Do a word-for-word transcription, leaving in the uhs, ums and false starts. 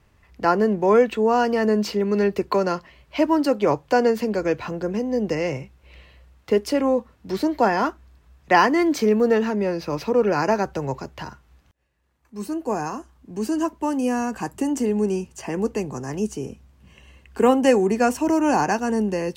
나는 뭘 좋아하냐는 질문을 듣거나 해본 적이 없다는 생각을 방금 했는데 대체로 무슨 과야? 라는 질문을 하면서 서로를 알아갔던 것 같아. 무슨 과야? 무슨 학번이야? 같은 질문이 잘못된 건 아니지. 그런데 우리가 서로를 알아가는데